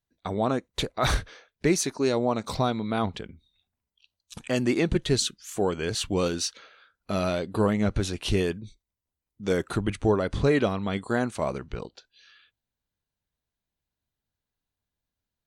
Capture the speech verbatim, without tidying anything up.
I want to, uh, basically I want to climb a mountain. And the impetus for this was uh, growing up as a kid, the cribbage board I played on, my grandfather built.